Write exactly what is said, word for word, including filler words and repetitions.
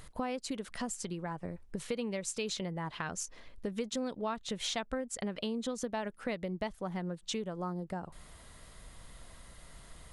quietude of custody rather, befitting their station in that house, the vigilant watch of shepherds and of angels about a crib in Bethlehem of Judah long ago.